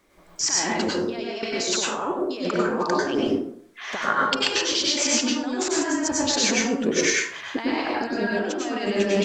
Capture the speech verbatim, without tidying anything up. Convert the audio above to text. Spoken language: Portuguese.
Certo? E aí é pessoal e é econômico também. Tá? Por que a gente decidiu não fazer essa festa juntos? Né? Na grande maioria das